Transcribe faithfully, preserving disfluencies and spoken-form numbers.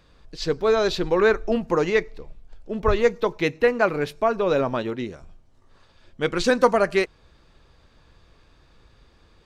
se pueda desenvolver un proyecto, un proyecto que tenga el respaldo de la mayoría. Me presento para que